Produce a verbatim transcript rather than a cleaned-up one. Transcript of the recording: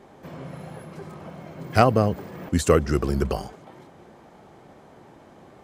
How about we start dribbling the ball?